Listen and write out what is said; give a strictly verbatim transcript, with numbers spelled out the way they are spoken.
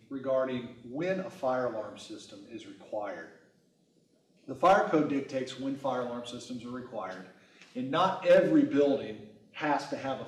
regarding when a fire alarm system is required. The fire code dictates when fire alarm systems are required, and not every building has to have a